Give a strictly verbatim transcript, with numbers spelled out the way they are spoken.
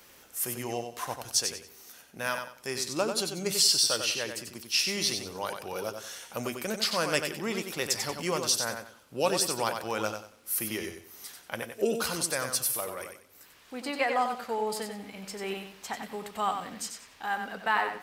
for your property. Now, there's loads of myths associated with choosing the right boiler, and we're going to try and make it really clear to help you understand what is the right boiler for you. And it all comes down to flow rate. We do get a lot of calls in, into the technical department um, about